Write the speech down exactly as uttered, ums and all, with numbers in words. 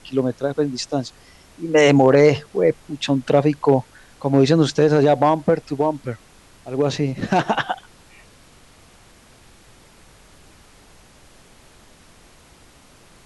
kilometraje en distancia, y me demoré, güey, pucha, un tráfico, como dicen ustedes allá, bumper to bumper, algo así.